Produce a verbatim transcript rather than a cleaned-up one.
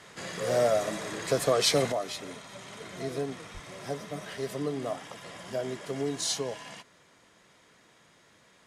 ثلاثة وعشرين أربعة وعشرين. إذا هذا راح يضمن لنا يعني تموين السوق.